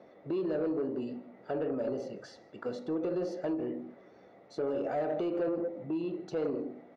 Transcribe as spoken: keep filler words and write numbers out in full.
B eleven will be one hundred minus six because total is one hundred. So I have taken B ten